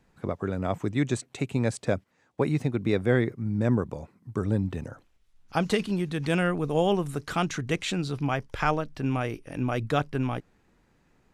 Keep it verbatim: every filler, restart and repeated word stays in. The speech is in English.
talk about Berlin off with you just taking us to what you think would be a very memorable Berlin dinner. I'm taking you to dinner with all of the contradictions of my palate and my and my gut and my